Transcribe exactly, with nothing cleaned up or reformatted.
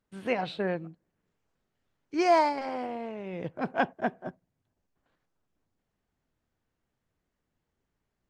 Sehr schön. Yay!